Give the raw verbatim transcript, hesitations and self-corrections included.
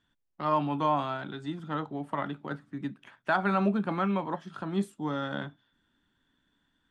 اه موضوع لذيذ، خلي بالك وفر عليك وقت كتير جدا. انت عارف ان انا ممكن كمان ما بروحش الخميس و...